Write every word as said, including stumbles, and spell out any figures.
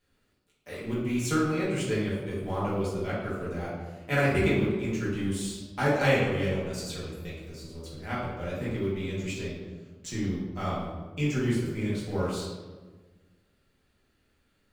It would be certainly interesting if if Wanda was the vector for that, and I think it would introduce I I agree, I don't necessarily think this is what's gonna happen, but I think it would be interesting to, um, introduce the Phoenix Force